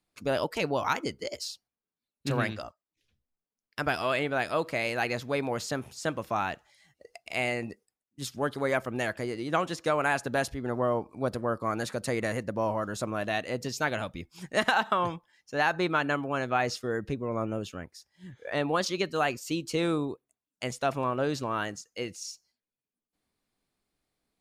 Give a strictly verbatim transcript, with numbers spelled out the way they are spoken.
be like, okay, well, I did this to mm-hmm. rank up. I'm like, oh, and you'd be like, okay, like that's way more sim- simplified. And just work your way up from there. Because you don't just go and ask the best people in the world what to work on. They're just going to tell you to hit the ball hard or something like that. It's just not going to help you. um, so that'd be my number one advice for people along those ranks. And once you get to like C two and stuff along those lines, it's